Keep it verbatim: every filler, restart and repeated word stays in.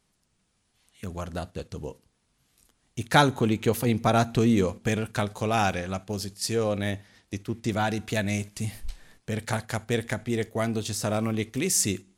Io ho guardato e ho detto, boh, i calcoli che ho fa- imparato io per calcolare la posizione di tutti i vari pianeti, per, ca- per capire quando ci saranno gli eclissi,